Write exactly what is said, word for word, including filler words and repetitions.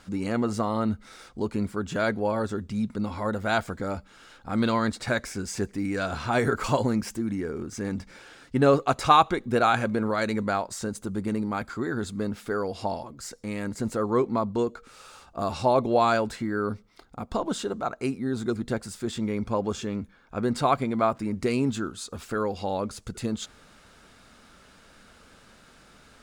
the Amazon, looking for jaguars, or deep in the heart of Africa, I'm in Orange, Texas at the uh, Higher Calling Studios. And, you know, a topic that I have been writing about since the beginning of my career has been feral hogs. And since I wrote my book, uh, Hog Wild here, I published it about eight years ago through Texas Fish and Game Publishing. I've been talking about the dangers of feral hogs, potential.